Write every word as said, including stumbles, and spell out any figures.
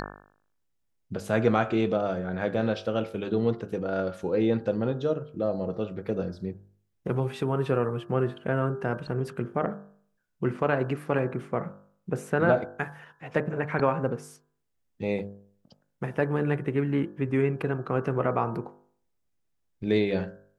بس هاجي معاك ايه بقى؟ يعني هاجي انا اشتغل في الهدوم وانت تبقى فوقي انت المانجر؟ لا ما رضاش بكده يا زميلي. يبقى مفيش مانجر ولا مش مانجر، انا وانت يا باشا هنمسك الفرع، والفرع يجيب فرع يجيب فرع. بس انا لا. مح- محتاج منك حاجه واحده بس. ايه؟ محتاج منك تجيب لي فيديوهين كده مكالمات المراقبه عندكم. ليه يعني؟